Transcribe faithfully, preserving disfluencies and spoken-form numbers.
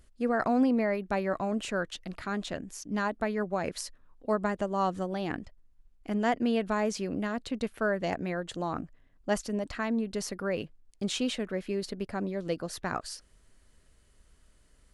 You are only married by your own church and conscience, not by your wife's or by the law of the land. And let me advise you not to defer that marriage long, lest in the time you disagree, and she should refuse to become your legal spouse.